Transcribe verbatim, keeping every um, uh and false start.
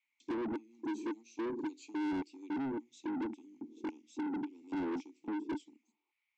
Monsieur Michel, qui est sur le tiré long, c'est le bouton, c'est le méloman, à chaque fois de toute façon.